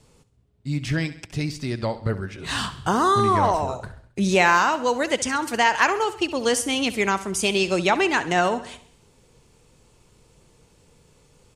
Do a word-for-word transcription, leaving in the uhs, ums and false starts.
You drink tasty adult beverages oh, when you get off work. Yeah. Well, we're the town for that. I don't know if people listening, if you're not from San Diego, y'all may not know.